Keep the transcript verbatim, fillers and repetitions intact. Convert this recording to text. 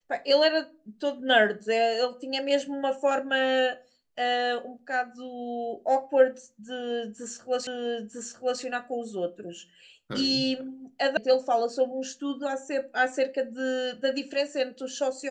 Pá, ele era todo nerd, é, ele tinha mesmo uma forma eh, um bocado awkward de, de se, relacion- de se relacionar com os outros. Ok. E a ele fala sobre um estudo acer- acerca de- da diferença entre os